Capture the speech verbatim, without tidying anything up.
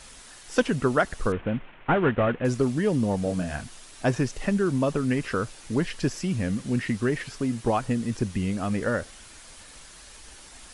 Such a direct person I regard as the real normal man, as his tender mother nature wished to see him when she graciously brought him into being on the earth.